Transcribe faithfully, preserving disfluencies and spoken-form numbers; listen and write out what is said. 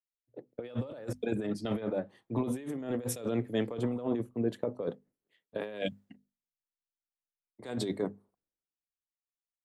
Eu ia adorar esse presente, na verdade. Inclusive, meu aniversário do ano que vem pode me dar um livro com dedicatória. É, fica a dica.